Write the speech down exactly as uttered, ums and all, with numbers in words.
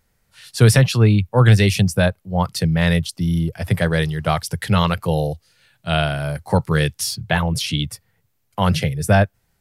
So essentially, organizations that want to manage the, I think I read in your docs, the canonical uh, corporate balance sheet on chain. Is that